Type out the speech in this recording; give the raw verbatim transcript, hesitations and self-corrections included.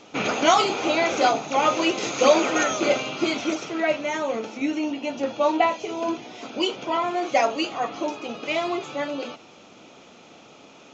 I know you parents that will probably go through their kids' history right now and refusing to give their phone back to them. We promise that we are posting family-friendly